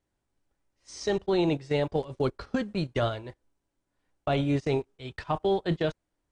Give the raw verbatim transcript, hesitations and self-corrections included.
simply an example of what could be done by using a couple adjustments